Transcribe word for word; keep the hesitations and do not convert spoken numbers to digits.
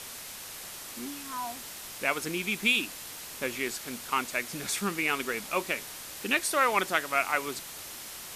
Meow. That was an E V P, because she is con contacting us from beyond the grave. Okay, the next story I want to talk about, I was